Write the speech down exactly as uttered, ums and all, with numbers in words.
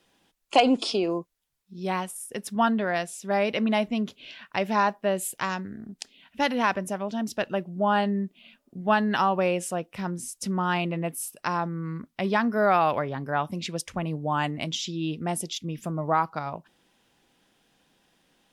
Thank you. Yes, it's wondrous, right? I mean, I think I've had this, um, I've had it happen several times, but like one, one always like comes to mind, and it's um, a young girl or young girl, I think she was twenty-one, and she messaged me from Morocco.